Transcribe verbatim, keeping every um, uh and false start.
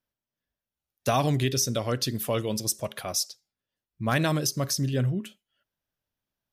Darum geht es in der heutigen Folge unseres Podcasts. Mein Name ist Maximilian Huth